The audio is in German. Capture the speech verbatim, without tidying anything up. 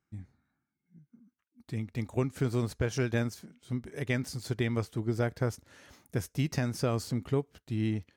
den, den Grund für so ein Special Dance, zum, ergänzend zu dem, was du gesagt hast, dass die Tänzer aus dem Club, die